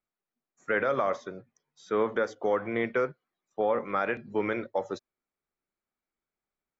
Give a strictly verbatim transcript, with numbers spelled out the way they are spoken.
Freda Larsson served as coordinator for Married Women Offices.